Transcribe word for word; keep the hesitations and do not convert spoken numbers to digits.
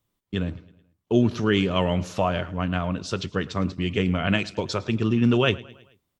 you know, all three are on fire right now, and it's such a great time to be a gamer. And Xbox, I think, are leading the way.